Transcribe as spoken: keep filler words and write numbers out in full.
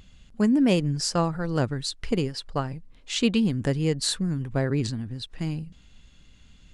When the maiden saw her lover's piteous plight, she deemed that he had swooned by reason of his pain.